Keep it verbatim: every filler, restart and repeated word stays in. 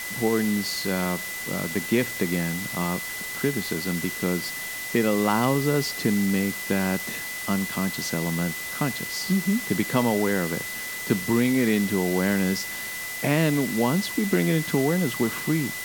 Horton's uh, uh, the gift again of criticism, because it allows us to make that unconscious element conscious, mm-hmm. to become aware of it, to bring it into awareness. And once we bring it into awareness, we're free.